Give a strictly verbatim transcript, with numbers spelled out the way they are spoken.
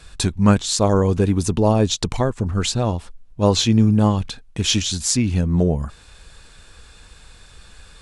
took much sorrow that he was obliged to part from herself, while she knew not if she should see him more.